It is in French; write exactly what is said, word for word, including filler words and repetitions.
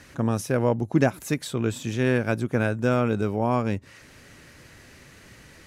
commencé à avoir beaucoup d'articles sur le sujet, Radio-Canada, Le Devoir, et